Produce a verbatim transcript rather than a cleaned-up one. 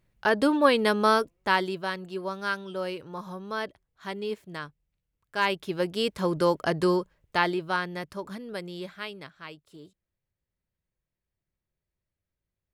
ꯑꯗꯨꯝ ꯑꯣꯏꯅꯃꯛ, ꯇꯥꯂꯤꯕꯥꯟꯒꯤ ꯋꯥꯉꯥꯡꯂꯣꯏ ꯃꯣꯍꯝꯃꯗ ꯍꯅꯤꯐꯅ ꯀꯥꯏꯈꯤꯕꯒꯤ ꯊꯧꯗꯣꯛ ꯑꯗꯨ ꯇꯥꯂꯤꯕꯥꯟꯅ ꯊꯣꯛꯍꯟꯕꯅꯤ ꯍꯥꯏꯅ ꯍꯥꯏꯈꯤ꯫